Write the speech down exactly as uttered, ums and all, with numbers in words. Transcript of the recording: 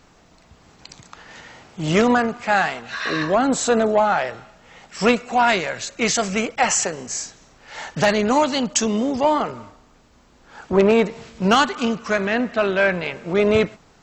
Humankind, once in a while, requires, is of the essence, that in order to move on, we need not incremental learning, we need